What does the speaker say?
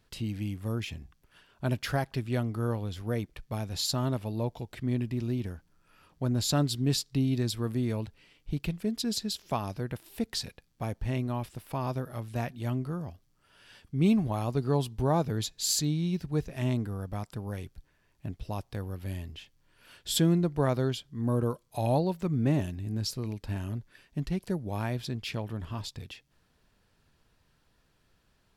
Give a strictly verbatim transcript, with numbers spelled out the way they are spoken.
T V version. An attractive young girl is raped by the son of a local community leader. When the son's misdeed is revealed, he convinces his father to fix it by paying off the father of that young girl. Meanwhile, the girl's brothers seethe with anger about the rape and plot their revenge. Soon the brothers murder all of the men in this little town and take their wives and children hostage.